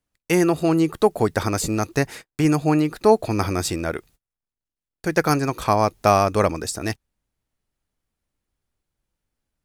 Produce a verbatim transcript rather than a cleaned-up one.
A の方に行くとこういった話になって、B の方に行くとこんな話になる。といった感じの変わったドラマでしたね。